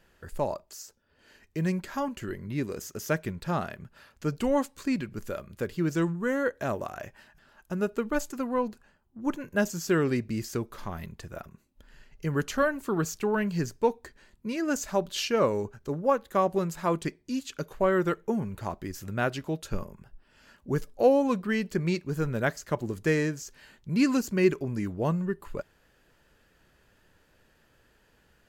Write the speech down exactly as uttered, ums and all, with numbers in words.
her thoughts. In encountering Nilus a second time, the dwarf pleaded with them that he was a rare ally, and that the rest of the world wouldn't necessarily be so kind to them. In return for restoring his book, Nilus helped show the What Goblins how to each acquire their own copies of the magical tome. With all agreed to meet within the next couple of days, Nilus made only one request.